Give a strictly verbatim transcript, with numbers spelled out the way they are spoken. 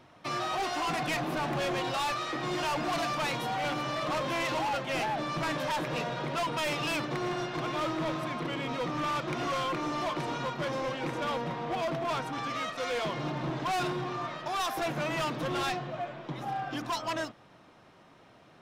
All trying to get somewhere in life. You know, what a great experience. I'll do it all again. Fantastic. Long may it live. I know boxing's been in your blood. You are a boxing professional yourself. What advice would you give to Leon? Well, all I'll say to Leon tonight is you've got one of